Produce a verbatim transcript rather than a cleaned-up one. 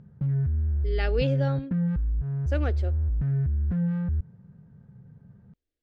La Wisdom son ocho.